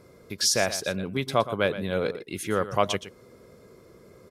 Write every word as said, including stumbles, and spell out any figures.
success. And we talk about, you know, if you're a project